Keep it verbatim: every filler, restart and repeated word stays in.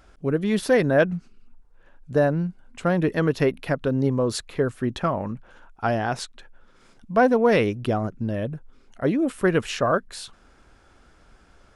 Whatever you say, Ned." Then, trying to imitate Captain Nemo's carefree tone, I asked, "By the way, gallant Ned, are you afraid of sharks?"